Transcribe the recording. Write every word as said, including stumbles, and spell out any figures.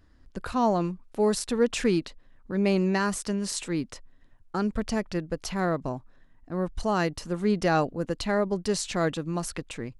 The column, forced to retreat, remained massed in the street, unprotected but terrible, and replied to the redoubt with a terrible discharge of musketry.